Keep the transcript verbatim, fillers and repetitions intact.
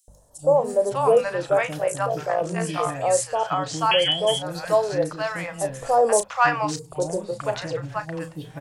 Storm that is greatly doth transcend our uses, our science, and clarions, as primal, which is reflected